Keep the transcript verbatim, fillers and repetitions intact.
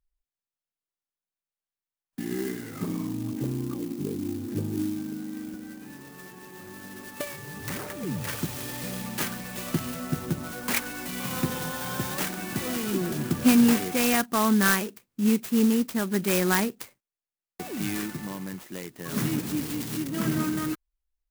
Can you stay up all night, you teamy, till the daylight? A few moments later.